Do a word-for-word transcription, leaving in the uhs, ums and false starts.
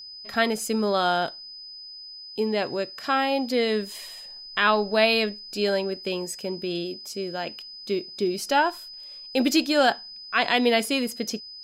kind of similar in that we're kind of, our way of dealing with things can be to like do do stuff. In particular, I, I mean, I see this particular